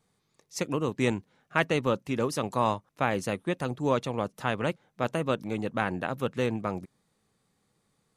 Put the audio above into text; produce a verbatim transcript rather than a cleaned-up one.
Set đấu đầu tiên, hai tay vợt thi đấu giằng co phải giải quyết thắng thua trong loạt tie break và tay vợt người Nhật Bản đã vượt lên bằng